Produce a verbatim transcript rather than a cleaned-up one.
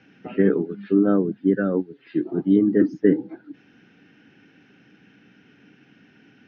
Yohereje ubutumwa bugira buti uri nde se